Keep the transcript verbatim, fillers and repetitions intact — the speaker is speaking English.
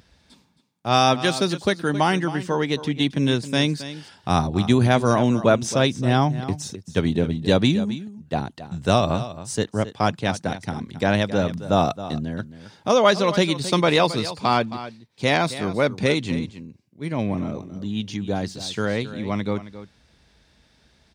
Uh, just as a quick reminder before we get too deep into things, uh, we do have our own website now. It's w w w dot the sit rep podcast dot com. You got to have the the in there. Otherwise, it'll take you to somebody else's podcast or web page, and we don't want to lead you guys astray. You want to go